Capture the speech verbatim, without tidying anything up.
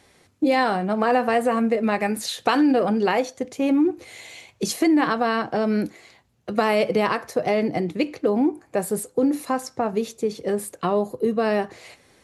Ja, normalerweise haben wir immer ganz spannende und leichte Themen. Ich finde aber ähm, bei der aktuellen Entwicklung, dass es unfassbar wichtig ist, auch über